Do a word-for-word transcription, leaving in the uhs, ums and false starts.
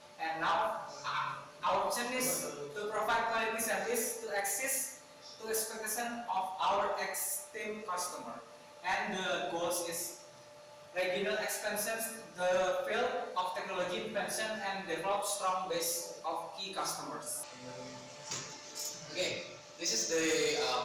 And now uh, our mission is to provide quality service to exist to expectation of our esteemed customer. And the goals is regional expansion, the field of technology invention, and develop strong base of key customers. Okay, this is the uh,